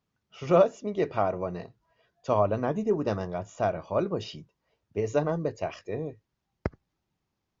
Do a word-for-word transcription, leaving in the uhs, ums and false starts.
راست میگه پروانه، تا حالا ندیده بودم انقدر سرحال باشید. بزنم به تخته؟